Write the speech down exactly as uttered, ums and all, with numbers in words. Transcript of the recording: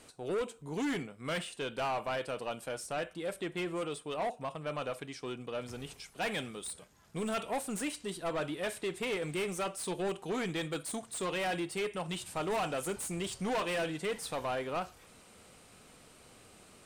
Rot-Grün möchte da weiter dran festhalten. Die F D P würde es wohl auch machen, wenn man dafür die Schuldenbremse nicht sprengen müsste. Nun hat offensichtlich aber die F D P im Gegensatz zu Rot-Grün den Bezug zur Realität noch nicht verloren. Da sitzen nicht nur Realitätsverweigerer.